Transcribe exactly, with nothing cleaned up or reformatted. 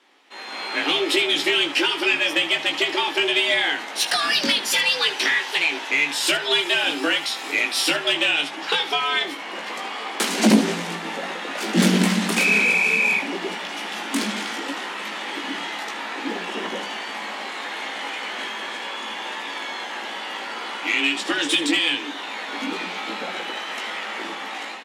The home team is feeling confident as they get the kickoff into the air. Scoring makes anyone confident. It certainly does, Bricks. It certainly does. High five. And it's first and ten.